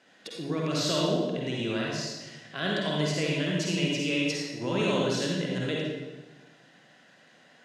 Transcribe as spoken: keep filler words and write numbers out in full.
Rubber Soul in the U S, and on this day in nineteen eighty-eight, Roy Orbison in the mid